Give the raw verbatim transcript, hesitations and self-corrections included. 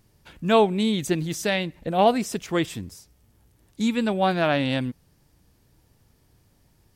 no needs. And he's saying, in all these situations, even the one that I am,